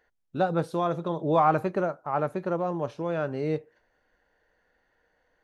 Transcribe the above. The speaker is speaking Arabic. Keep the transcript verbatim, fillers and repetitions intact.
لا بس هو على فكره، وعلى فكره على فكره بقى المشروع يعني ايه،